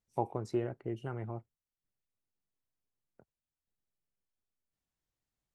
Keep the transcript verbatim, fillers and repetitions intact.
o considera que es la mejor?